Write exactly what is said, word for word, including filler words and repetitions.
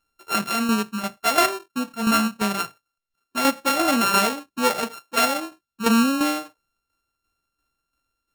And I'm with my friend Mister Manfred. My friend and I will explain the new